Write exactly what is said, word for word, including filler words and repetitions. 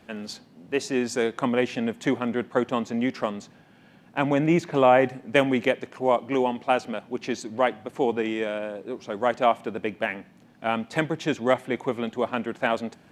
And this is a combination of two hundred protons and neutrons. And when these collide, then we get the gluon plasma, which is right before the, uh, sorry, right after the Big Bang. Um, temperatures roughly equivalent to one hundred thousand.